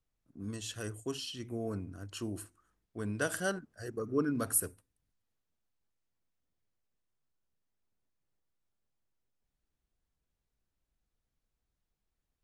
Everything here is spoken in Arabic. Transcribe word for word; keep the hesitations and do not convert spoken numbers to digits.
مش هيخش جون، هتشوف. وان دخل هيبقى جون المكسب.